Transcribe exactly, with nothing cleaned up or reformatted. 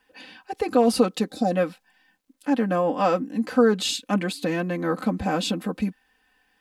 I think also to kind of, I don't know, uh, encourage understanding or compassion for people.